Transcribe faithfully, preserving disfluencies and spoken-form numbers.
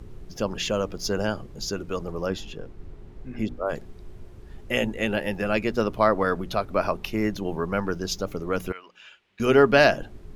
Just tell them to shut up and sit down instead of building a relationship. Mm-hmm. He's right. And, and and then I get to the part where we talk about how kids will remember this stuff for the rest of their life, good or bad.